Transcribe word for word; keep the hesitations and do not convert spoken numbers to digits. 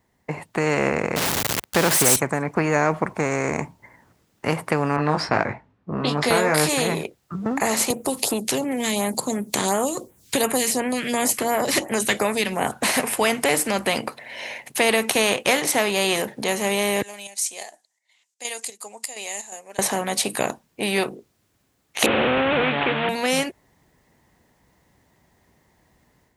Este, pero sí hay que tener cuidado porque este, uno no sabe. Uno Y no sabe creo a veces. que Ujú. hace poquito me habían contado, pero pues eso no, no está, no está confirmado. Fuentes no tengo, pero que él se había ido, ya se había ido a la universidad, pero que él como que había dejado embarazada a una chica. Y yo, ¿qué? ¿En qué Wow. momento?